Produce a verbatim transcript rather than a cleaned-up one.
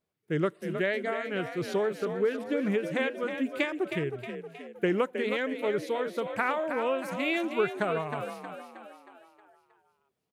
They looked to Dagon as the source of wisdom. His head was decapitated. They looked to him for the source of power. Well, his hands were cut off.